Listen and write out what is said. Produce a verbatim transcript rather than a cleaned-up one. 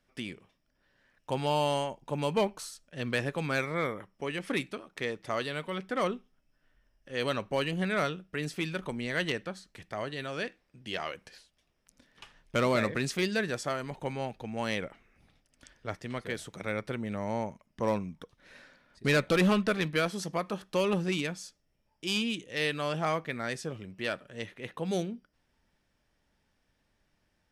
tío. Como, como Vox, en vez de comer pollo frito, que estaba lleno de colesterol, eh, bueno, pollo en general, Prince Fielder comía galletas, que estaba lleno de diabetes. Pero bueno, sí. Prince Fielder ya sabemos cómo, cómo era. Lástima sí. que su carrera terminó pronto. Sí, Mira, sí. Tory Hunter limpiaba sus zapatos todos los días y eh, no dejaba que nadie se los limpiara. Es, es común